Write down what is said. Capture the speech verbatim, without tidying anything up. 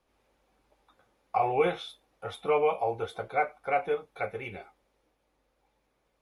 A l'oest es troba el destacat cràter Caterina.